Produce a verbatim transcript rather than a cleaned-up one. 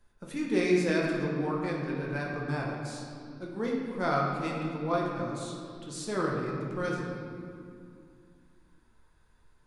A few days after the war ended at Appomattox, a great crowd came to the White House to serenade the president.